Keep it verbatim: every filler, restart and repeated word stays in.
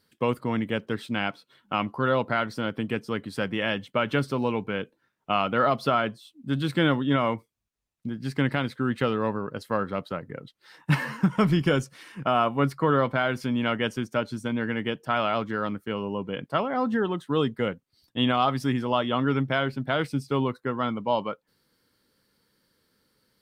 both going to get their snaps. Um, Cordell Patterson, I think, gets, like you said, the edge, but just a little bit. Uh, their upsides, they're just going to, you know, they're just going to kind of screw each other over as far as upside goes. Because uh, once Cordell Patterson, you know, gets his touches, then they're going to get Tyler Algier on the field a little bit. And Tyler Algier looks really good. And, you know, obviously he's a lot younger than Patterson. Patterson still looks good running the ball, but